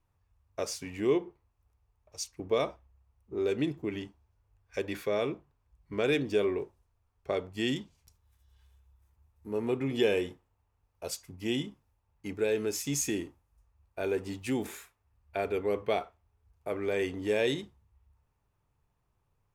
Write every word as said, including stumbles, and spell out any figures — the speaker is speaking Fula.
Astou Diop Astou Ba Lamine Koli Hadi Fall Marème Diallo Pape Gueye Mamadou Ndiaye Astou Gueye Ibrahima Cissé Aladji Diouf Adama Ba Ablaye Ndiaye